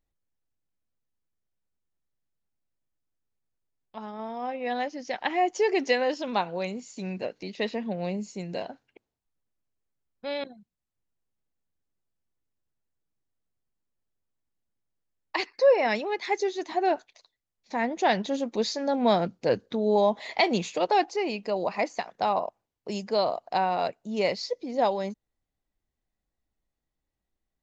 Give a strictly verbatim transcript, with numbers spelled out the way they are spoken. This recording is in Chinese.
哦，原来是这样。哎呀，这个真的是蛮温馨的，的确是很温馨的。嗯，哎，对啊，因为它就是它的反转就是不是那么的多。哎，你说到这一个，我还想到一个呃，也是比较温。